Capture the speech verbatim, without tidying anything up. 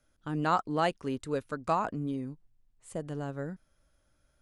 "I'm not likely to have forgotten you," said the lover.